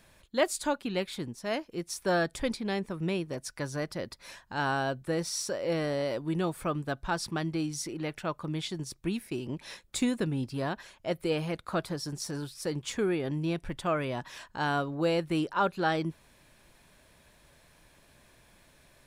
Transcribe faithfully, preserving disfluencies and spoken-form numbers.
Let's talk elections. Eh? It's the twenty-ninth of May that's gazetted. Uh, this, uh, we know from the past Monday's Electoral Commission's briefing to the media at their headquarters in Centurion near Pretoria, uh, where they outlined